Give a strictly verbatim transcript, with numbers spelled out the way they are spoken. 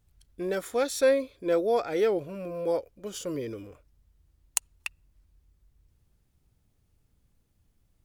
Nnafua sɛn na ɛwɔ ayɛwohommɔ bosome no mu?